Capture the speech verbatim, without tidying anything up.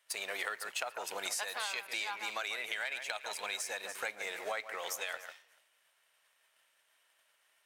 So, you know, you heard some chuckles when he said shifty and D-Money. You didn't hear any chuckles when he said impregnated white girls there.